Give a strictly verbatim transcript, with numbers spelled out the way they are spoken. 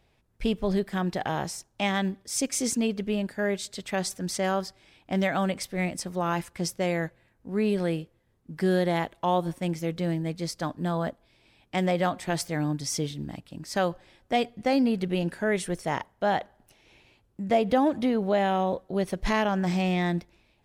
people who come to us. And sixes need to be encouraged to trust themselves and their own experience of life, because they're really good at all the things they're doing. They just don't know it, and they don't trust their own decision making. So they, they need to be encouraged with that. But they don't do well with a pat on the hand